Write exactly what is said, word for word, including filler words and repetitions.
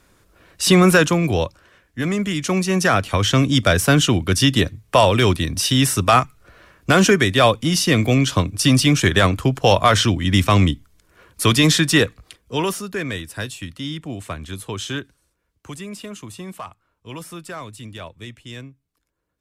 新闻在中国，人民币中间价调升一百三十五个基点，报 六点七一四八。南水北调一线工程进京水量突破二十五亿立方米。走进世界，俄罗斯对美采取第一步反制措施，普京签署新法，俄罗斯将要禁掉 V P N。